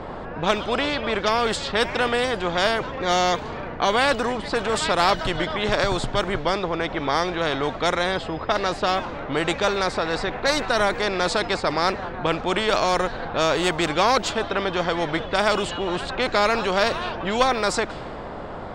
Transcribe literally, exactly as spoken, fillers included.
भनपुरी बिरगांव इस क्षेत्र में जो है अवैध रूप से जो शराब की बिक्री है उस पर भी बंद होने की मांग जो है लोग कर रहे हैं। सूखा नशा, मेडिकल नशा जैसे कई तरह के नशा के सामान भनपुरी और ये बिरगांव क्षेत्र में जो है वो बिकता है और उसको उसके कारण जो है युवा नशे